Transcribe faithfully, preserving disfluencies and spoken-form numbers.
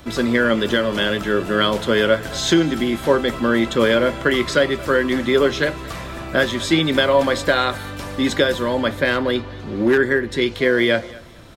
I'm here, I'm the general manager of Norrell Toyota, soon to be Fort McMurray Toyota. Pretty excited for our new dealership. As you've seen, you met all my staff. These guys are all my family. We're here to take care of you.